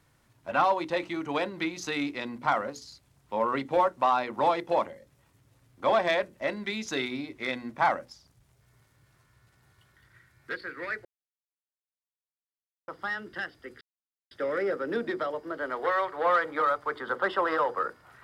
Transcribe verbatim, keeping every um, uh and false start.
And now we take you to N B C in Paris for a report by Roy Porter. Go ahead, N B C in Paris. This is Roy Porter. A fantastic story of a new development in a world war in Europe which is officially over.